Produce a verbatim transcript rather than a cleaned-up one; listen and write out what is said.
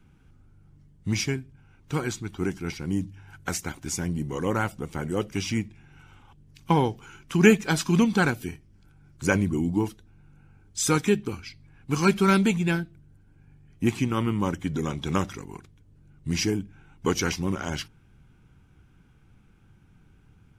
میشل تا اسم تورک را شنید از تخت سنگی بالا رفت و فریاد کشید: آه، تورک از کدوم طرفه؟ زنی به او گفت: ساکت باش، میخوای تو رم بگیرن؟ یکی نام مارکی دولانتناک را برد. میشل با چشمان اشک